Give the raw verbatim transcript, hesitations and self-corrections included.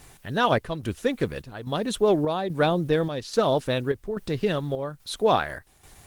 And now I come to think of it, I might as well ride round there myself and report to him or Squire.